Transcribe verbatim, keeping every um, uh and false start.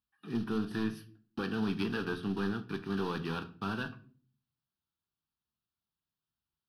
Entonces, bueno, muy bien, la verdad es un bueno, creo que me lo voy a llevar para